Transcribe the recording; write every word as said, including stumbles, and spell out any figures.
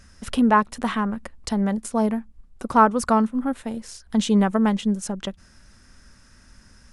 Eve came back to the hammock ten minutes later. The cloud was gone from her face, and she never mentioned the subject.